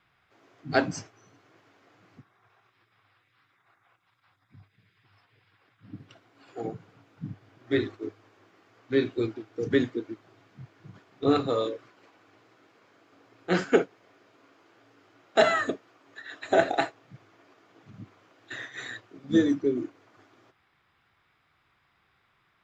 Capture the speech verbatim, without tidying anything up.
अच्छा। हाँ, बिल्कुल। बिल्कुल, बिल्कुल, बिल्कुल, बिल्कुल। हाँ, हाँ। बिल्कुल।